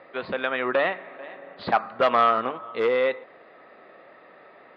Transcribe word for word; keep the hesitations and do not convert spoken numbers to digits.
വസല്ലമയുടെ ശബ്ദമാണ് ഏറ്റവും